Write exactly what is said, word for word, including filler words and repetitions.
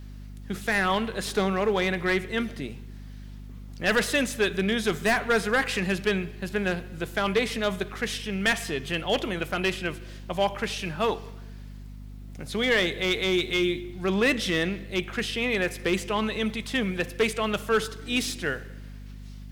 who found a stone rolled away and a grave empty. And ever since, the, the news of that resurrection has been, has been the, the foundation of the Christian message and ultimately the foundation of, of all Christian hope. And so we are a, a, a, a religion, a Christianity that's based on the empty tomb, that's based on the first Easter.